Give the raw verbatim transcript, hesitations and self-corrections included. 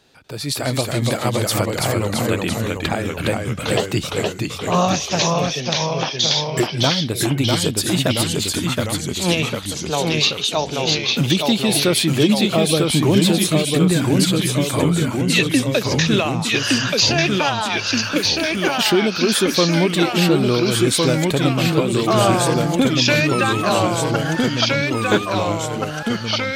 Das ist einfach wegen der Arbeitsverteilung unter den Teilrentenberechtigten. Oh, ist das oh, ist das oh, Nein, das sind die Gesetze. Ich habe Gesetze. Ich habe Gesetze. Nee, glaube ich. Ich auch glaube ich. Wichtig ist, dass Sie, wenn Sie arbeiten, grundsätzlich in der grundsätzlichen Pause. Ist klar. Schöne Grüße von Mutti Ingelow. Grüße von Mutti Ingelow. Schönen Dank. Schönen Dank.